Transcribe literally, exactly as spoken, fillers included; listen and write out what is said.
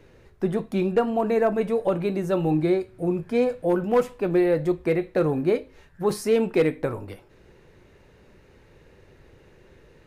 तो जो kingdom Monera में जो ऑर्गेनिज्म होंगे उनके ऑलमोस्ट जो कैरेक्टर होंगे वो सेम कैरेक्टर होंगे।